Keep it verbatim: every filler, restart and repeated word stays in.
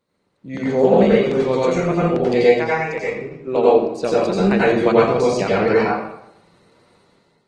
如果未去過將軍澳嘅街景路，就真係要搵個時間去行。